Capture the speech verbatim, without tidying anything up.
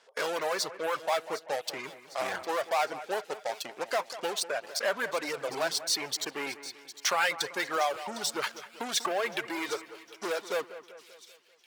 Illinois is a four and five football team. Uh, yeah. We're a five and four football team. Look how close that is. Everybody in the West seems to be trying to figure out who's the who's going to be the the, the